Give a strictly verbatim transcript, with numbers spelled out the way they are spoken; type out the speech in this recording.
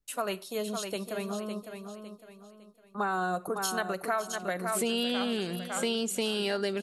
Te falei que a gente tem também uma cortina blackout que vai no Sim, sim, sim, eu lembro